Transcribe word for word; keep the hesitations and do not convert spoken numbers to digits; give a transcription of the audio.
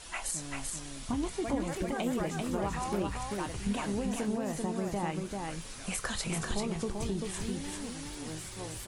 When everybody's been ailing for the last week and getting worse and worse every day, it's cutting its pointed teeth.